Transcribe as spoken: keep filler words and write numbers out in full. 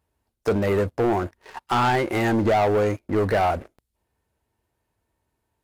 the native born. I am Yahweh your God.